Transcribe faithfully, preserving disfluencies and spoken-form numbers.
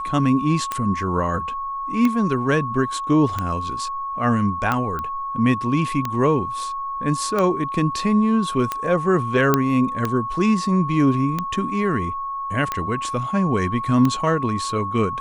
coming east from Girard. Even the red brick schoolhouses are embowered amid leafy groves, and so it continues with ever-varying, ever-pleasing beauty to Erie, after which the highway becomes hardly so good.